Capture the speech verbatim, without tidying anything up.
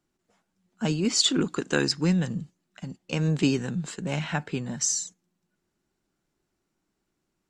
I used to look at those women and envy them for their happiness.